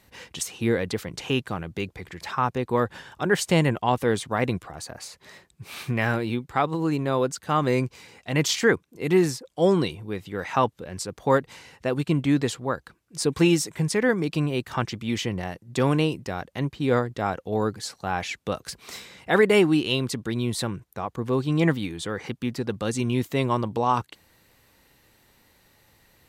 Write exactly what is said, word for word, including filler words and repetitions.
just hear a different take on a big picture topic, or understand an author's writing process. Now, you probably know what's coming, and it's true. It is only with your help and support that we can do this work. So please consider making a contribution at donate.npr.org slash books. Every day we aim to bring you some thought-provoking interviews or hip you to the buzzy new thing on the block.